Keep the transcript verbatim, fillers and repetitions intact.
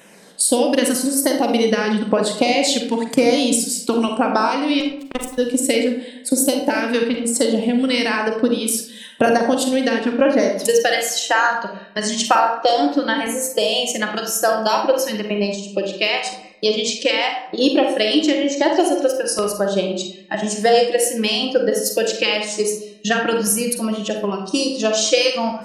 sobre essa sustentabilidade do podcast, porque é isso, se tornou trabalho e é preciso que seja sustentável, que a gente seja remunerada por isso, para dar continuidade ao projeto. Às vezes parece chato, mas a gente fala tanto na resistência, na produção da produção independente de podcast, e a gente quer ir para frente, a gente quer trazer outras pessoas com a gente. A gente vê o crescimento desses podcasts já produzidos, como a gente já falou aqui, que já chegam